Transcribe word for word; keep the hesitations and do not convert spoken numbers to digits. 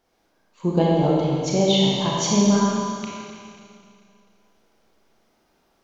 附近有停車場泊車嗎